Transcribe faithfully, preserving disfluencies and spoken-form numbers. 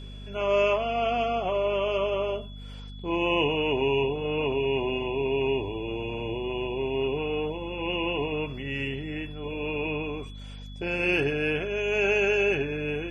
Dominus te